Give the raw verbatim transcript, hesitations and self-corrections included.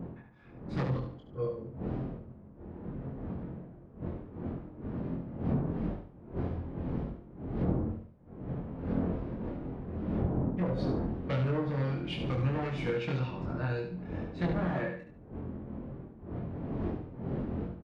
呃。 是本科的时候，本科的时候学的确实好难，但是现在